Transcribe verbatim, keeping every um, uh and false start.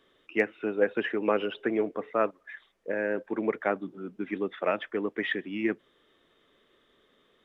que essas, essas filmagens tenham passado uh, por o mercado de, de Vila de Frades, pela peixaria,